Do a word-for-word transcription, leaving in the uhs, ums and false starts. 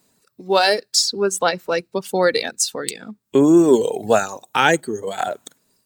What was life like before dance for you? Ooh, well, I grew up